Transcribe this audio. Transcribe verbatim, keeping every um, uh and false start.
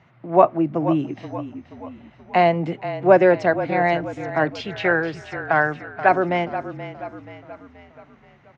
what we believe. And whether it's our parents, our teachers, our government,